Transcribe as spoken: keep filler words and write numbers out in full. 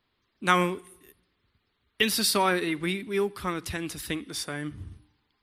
Now, in society, we, we all kind of tend to think the same.